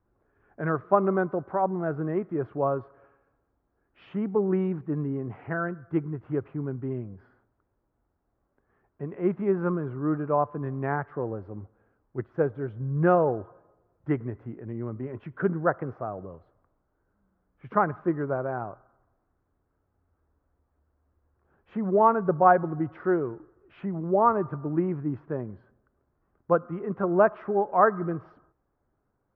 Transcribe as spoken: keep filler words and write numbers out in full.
And her fundamental problem as an atheist was she believed in the inherent dignity of human beings. And atheism is rooted often in naturalism, which says there's no dignity in a human being. And she couldn't reconcile those. She's trying to figure that out. She wanted the Bible to be true. She wanted to believe these things. But the intellectual arguments